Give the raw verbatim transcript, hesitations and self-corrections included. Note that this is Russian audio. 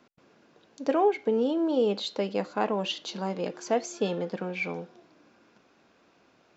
Дружба не имеет, что я хороший человек, со всеми дружу.